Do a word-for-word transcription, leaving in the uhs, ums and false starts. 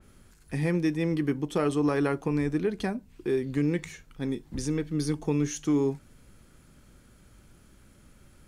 Hem dediğim gibi bu tarz olaylar konu edilirken e, günlük hani bizim hepimizin konuştuğu